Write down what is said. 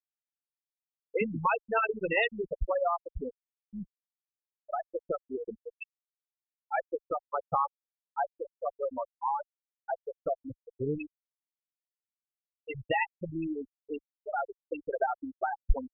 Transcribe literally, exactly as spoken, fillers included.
It might not even end with a playoff appearance. But I picked up the organization. I picked up my top. I picked up my Marquand. I picked up Mister Mooney. And that, to me, is, is what I was thinking about these last twenty